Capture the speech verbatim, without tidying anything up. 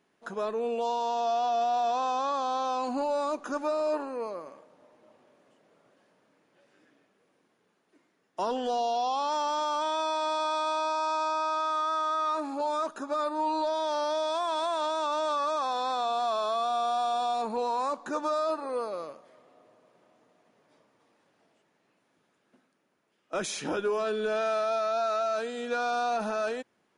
أكبر الله أكبر الله أكبر الله أكبر أشهد أن لا إله إلا